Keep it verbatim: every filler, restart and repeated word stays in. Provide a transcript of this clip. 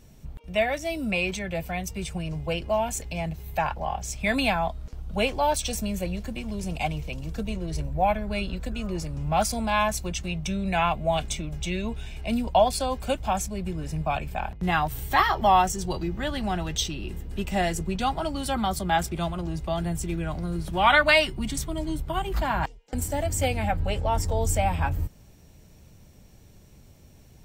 There is a major difference between weight loss and fat loss. Hear me out. Weight loss just means that you could be losing anything. You could be losing water weight, you could be losing muscle mass, which we do not want to do, and you also could possibly be losing body fat. Now, fat loss is what we really want to achieve, because we don't want to lose our muscle mass, we don't want to lose bone density, we don't lose water weight, we just want to lose body fat. Instead of saying I have weight loss goals, say I have